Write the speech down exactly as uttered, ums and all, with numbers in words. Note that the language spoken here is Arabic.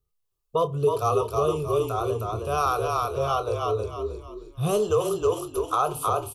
بابليك على برايفت على البتاع على البتاع على ال- هل اختك عارفه